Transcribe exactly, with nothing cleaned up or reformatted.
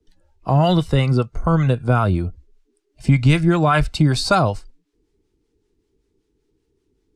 all the things of permanent value. If you give your life to yourself,